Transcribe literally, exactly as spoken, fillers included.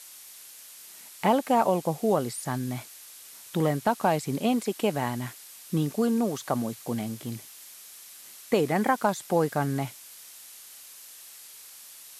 Älkää olko huolissanne. Tulen takaisin ensi keväänä, niin kuin Nuuskamuikkunenkin. Teidän rakas poikanne